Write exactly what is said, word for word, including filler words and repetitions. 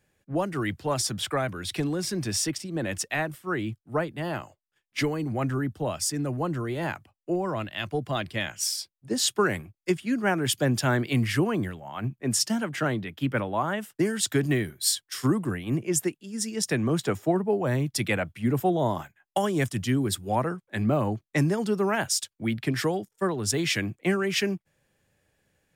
Wondery Plus subscribers can listen to sixty minutes ad-free right now. Join Wondery Plus in the Wondery app or on Apple Podcasts. This spring, if you'd rather spend time enjoying your lawn instead of trying to keep it alive, there's good news. TruGreen is the easiest and most affordable way to get a beautiful lawn. All you have to do is water and mow, and they'll do the rest. Weed control, fertilization, aeration.